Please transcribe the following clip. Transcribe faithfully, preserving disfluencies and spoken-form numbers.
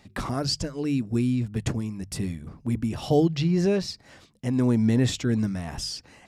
constantly weave between the two. We behold Jesus, and then we minister in the Mass.